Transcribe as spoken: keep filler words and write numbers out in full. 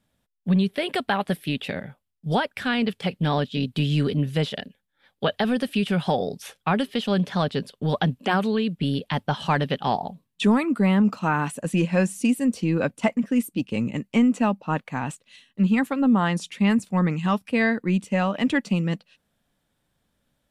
When you think about the future, what kind of technology do you envision? Whatever the future holds, artificial intelligence will undoubtedly be at the heart of it all. Join Graham Class as he hosts season two of Technically Speaking, an Intel podcast, and hear from the minds transforming healthcare, retail, entertainment,